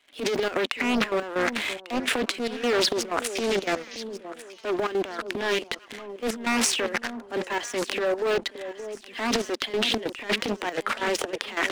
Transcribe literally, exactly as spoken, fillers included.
He did not return, however, and for two years was not seen again. But one dark night, his master, on passing through a wood, had his attention attracted by the cries of a cat.